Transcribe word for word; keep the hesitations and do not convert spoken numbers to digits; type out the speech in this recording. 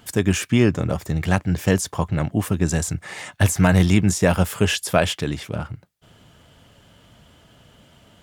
öfter gespielt und auf den glatten Felsbrocken am Ufer gesessen, als meine Lebensjahre frisch zweistellig waren.